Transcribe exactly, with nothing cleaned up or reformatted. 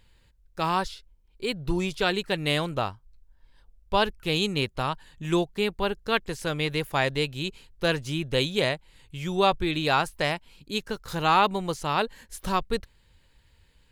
काश एह् दूई चाल्ली कन्नै होंदा, पर केईं नेता लोकें पर घट्ट समें दे फायदे गी तरजीह् देइयै युवा पीढ़ी आस्तै इक खराब मसाल स्थापत...